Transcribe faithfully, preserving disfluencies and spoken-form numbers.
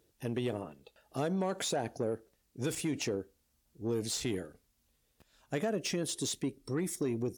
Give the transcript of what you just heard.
and beyond. I'm Mark Sackler. The future lives here. I got a chance to speak briefly with